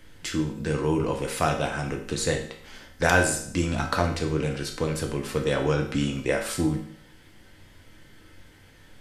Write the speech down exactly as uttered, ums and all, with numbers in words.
to the role of a father one hundred percent. Thus being accountable and responsible for their well-being, their food,